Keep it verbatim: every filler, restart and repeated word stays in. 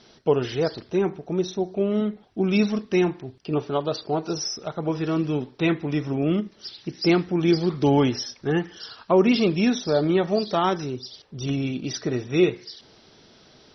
Projeto Tempo começou com o livro Tempo, que no final das contas acabou virando Tempo Livro um e Tempo Livro dois, né? A origem disso é a minha vontade de escrever